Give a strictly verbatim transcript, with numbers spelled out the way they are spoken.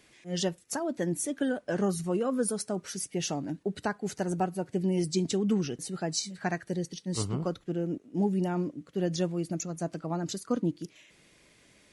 że cały ten cykl rozwojowy został przyspieszony. U ptaków teraz bardzo aktywny jest dzięcioł duży. Słychać charakterystyczny mhm. stukot, który mówi nam, które drzewo jest na przykład zaatakowane przez korniki.